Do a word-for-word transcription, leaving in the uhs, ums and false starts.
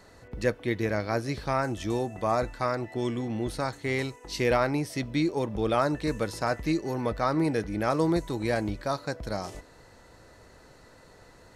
जबकि डेरा गाजी खान, जोब, बार खान, कोलू, मूसा खेल, शेरानी, सिब्बी और बोलान के बरसाती और मकामी नदी नालों में तुगयानी का खतरा।